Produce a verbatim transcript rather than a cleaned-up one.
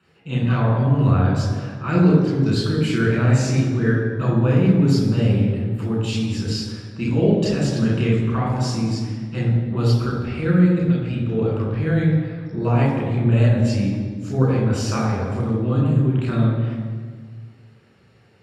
In our own lives, I look through the scripture and I see where a way was made for Jesus. The Old Testament gave prophecies and was preparing a people and preparing life and humanity for a Messiah, for the one who would come